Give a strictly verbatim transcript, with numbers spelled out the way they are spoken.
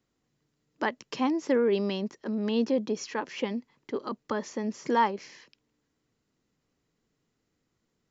But cancer remains a major disruption to a person's life.